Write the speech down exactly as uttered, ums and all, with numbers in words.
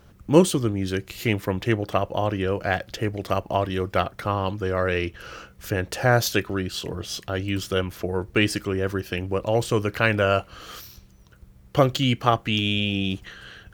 Most of the music came from Tabletop Audio at tabletop audio dot com. They are a fantastic resource. I use them for basically everything, but also the kind of punky, poppy,